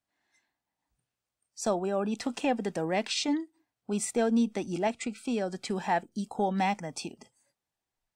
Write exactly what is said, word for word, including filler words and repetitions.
So we already took care of the direction. We still need the electric field to have equal magnitude.